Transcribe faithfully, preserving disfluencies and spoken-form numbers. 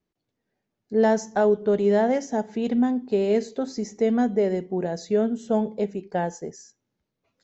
Las autoridades afirman que estos sistemas de depuración son eficaces.